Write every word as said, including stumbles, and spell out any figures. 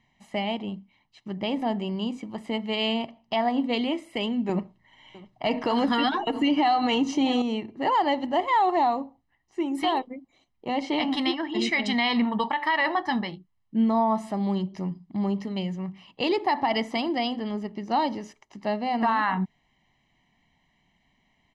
série, tipo, desde lá do início, você vê ela envelhecendo. É como se Aham. fosse realmente, sei lá, na vida real, real. Sim, Sim, sabe? Eu achei é que muito nem o Richard, interessante. né? Ele mudou pra caramba também. Nossa, muito, muito mesmo. Ele tá aparecendo ainda nos episódios que tu tá vendo, né? Tá.